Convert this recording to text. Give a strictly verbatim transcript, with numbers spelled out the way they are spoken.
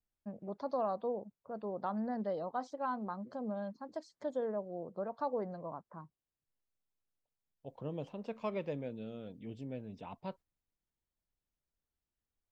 음, 못하더라도 그래도 남는 내 여가 시간만큼은 산책시켜주려고 노력하고 있는 것 같아. 어, 그러면 산책하게 되면은 요즘에는 이제 아파트